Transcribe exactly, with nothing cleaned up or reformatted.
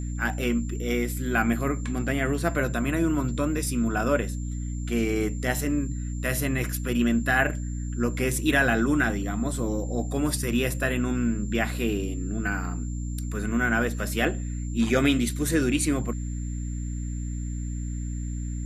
es la mejor montaña rusa, pero también hay un montón de simuladores que te hacen, te hacen experimentar lo que es ir a la luna, digamos, o, o cómo sería estar en un viaje en una, pues en una nave espacial, y yo me indispuse durísimo porque